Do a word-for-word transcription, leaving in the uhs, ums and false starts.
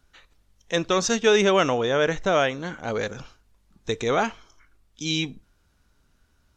Entonces yo dije, bueno, voy a ver esta vaina, a ver de qué va. Y